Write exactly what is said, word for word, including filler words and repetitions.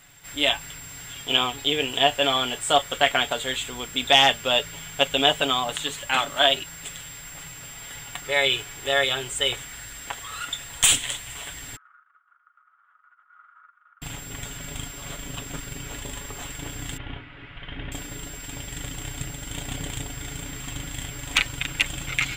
Yeah. You know, even ethanol in itself, but that kind of concentration would be bad, but with the methanol, it's just outright very, very unsafe.